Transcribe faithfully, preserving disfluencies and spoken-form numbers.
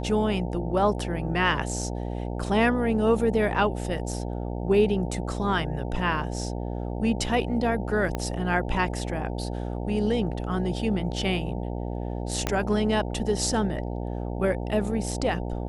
joined the weltering mass, clamoring over their outfits, waiting to climb the pass. We tightened our girths and our pack straps. We linked on the human chain, struggling up to the summit, where every step